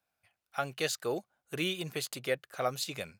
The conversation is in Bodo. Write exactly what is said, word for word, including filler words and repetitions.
आं केसखौ रि-इनभेस्टिगेट खालामसिगोन।